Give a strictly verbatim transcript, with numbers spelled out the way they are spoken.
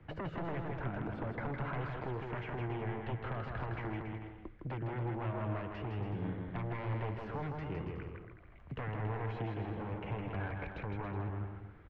Still so many at the time, so I come to high school freshman year, did cross country, did really well on my team, and then I did swim team during the winter season, and I came back to run